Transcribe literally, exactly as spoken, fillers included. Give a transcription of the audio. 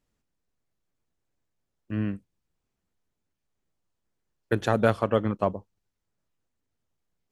امم كانش حد هيخرجني طبعا.